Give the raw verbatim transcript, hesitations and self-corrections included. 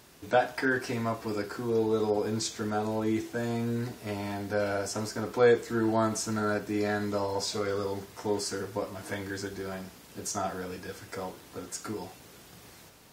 Betker came up with a cool little instrumental-y thing, and uh, so I'm just going to play it through once, and then at the end I'll show you a little closer of what my fingers are doing. It's not really difficult, but it's cool.